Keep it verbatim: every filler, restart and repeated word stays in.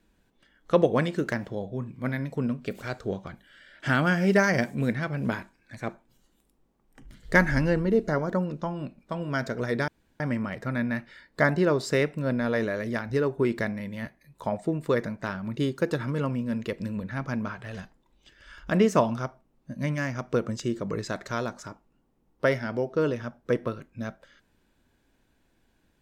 เขาบอกว่านี่คือการทัวร์หุ้นเพราะนั้นคุณต้องเก็บค่าทัวร์ก่อนหามาให้ได้อะ หนึ่งหมื่นห้าพัน บาทนะครับการหาเงินไม่ได้แปลว่าต้องต้องต้องมาจากรายได้ใหม่ๆเท่านั้นนะการที่เราเซฟเงินอะไรหลายๆอย่างที่เราคุยกันในเนี้ยของฟุ่มเฟือยต่างๆบางทีก็จะทำให้เรามีเงินเก็บ หนึ่งหมื่นห้าพัน บาทได้ละอันที่สองครับง่ายๆครับเปิดบัญชีกับบริษัทค้าหลักทรัพย์ไปหาโบรกเกอร์เลยครับไปเปิดนะครับ